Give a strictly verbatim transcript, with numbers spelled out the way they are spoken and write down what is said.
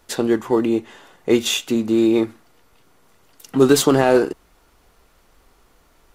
six forty H D D, but this one has